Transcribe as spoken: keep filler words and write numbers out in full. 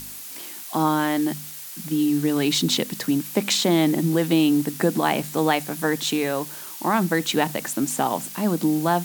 on the relationship between fiction and living the good life, the life of virtue, or on virtue ethics themselves, I would love